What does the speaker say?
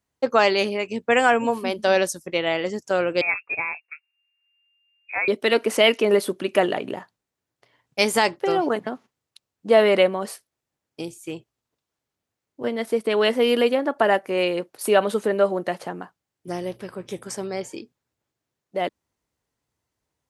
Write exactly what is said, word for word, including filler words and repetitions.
sé cuál es, de que espero en algún momento verlo sufrir a él, eso es todo lo que... Y espero que sea él quien le suplica a Layla. Exacto. Pero bueno, ya veremos. Y sí. Bueno, así este, voy a seguir leyendo para que sigamos sufriendo juntas, chama. Dale, pues cualquier cosa me decís. Dale.